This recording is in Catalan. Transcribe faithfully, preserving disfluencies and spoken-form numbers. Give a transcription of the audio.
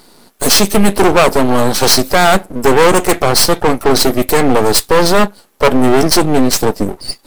Així que m'he trobat amb la necessitat de veure què passa quan classifiquem la despesa per nivells administratius.